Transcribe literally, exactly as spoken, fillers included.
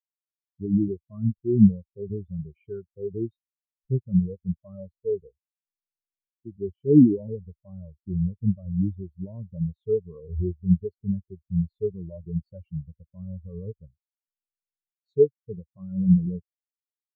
where you will find three more folders under Shared Folders. Click on the Open Files folder. It will show you all of the files being opened by users logged on the server or who have been disconnected from the server login session, but the files are open. Search for the file in the list.